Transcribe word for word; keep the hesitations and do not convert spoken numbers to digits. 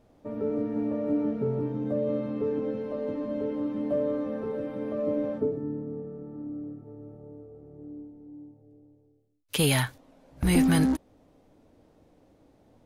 Kia. Movement.